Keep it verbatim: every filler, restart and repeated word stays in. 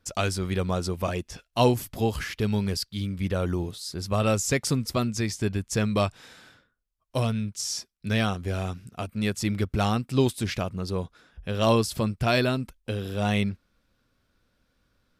Also wieder mal soweit. Aufbruchstimmung, es ging wieder los. Es war das sechsundzwanzigster Dezember und naja, wir hatten jetzt eben geplant loszustarten. Also raus von Thailand, rein